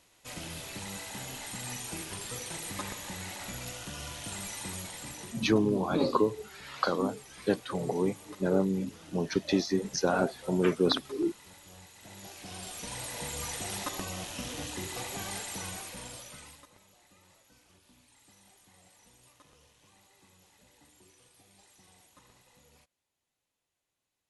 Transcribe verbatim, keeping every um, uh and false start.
by'umwuhariko akaba yatunguwe na bamwe mu nshuti ze za hafi bo muri Gospel